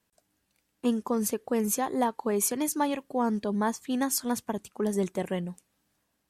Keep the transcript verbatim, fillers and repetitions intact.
En consecuencia, la cohesión es mayor cuanto más finas son las partículas del terreno.